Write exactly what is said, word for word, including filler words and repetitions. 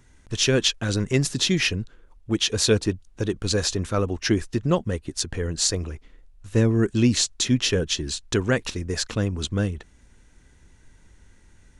The Church as an institution, which asserted that it possessed infallible truth, did not make its appearance singly. There were at least two churches directly this claim was made.